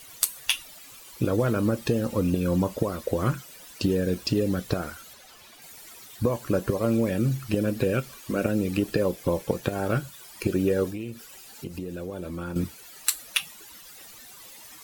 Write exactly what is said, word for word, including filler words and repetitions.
Lawala matin olingo makwar-kwar, tiere tye matar. Bok latwak ang'wen gin adek marangi gite opoko otara kiryeogi i dier lawala man.